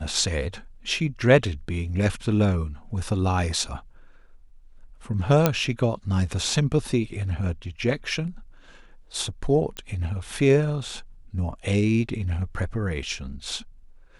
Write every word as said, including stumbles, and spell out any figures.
said she dreaded being left alone with Eliza. From her she got neither sympathy in her dejection, support in her fears, nor aid in her preparations.